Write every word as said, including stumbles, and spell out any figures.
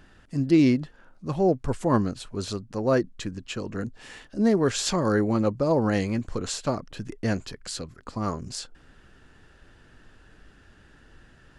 Indeed, the whole performance was a delight to the children, and they were sorry when a bell rang and put a stop to the antics of the clowns.